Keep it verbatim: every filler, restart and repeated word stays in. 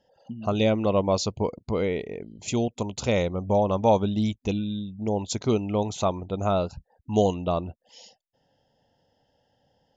Mm. Han lämnade dem alltså på, på fjorton och tre, men banan var väl lite någon sekund långsam den här måndagen.